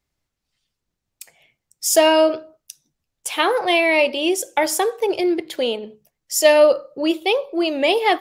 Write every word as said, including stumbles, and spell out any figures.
So talent layer I Ds are something in between. So we think we may have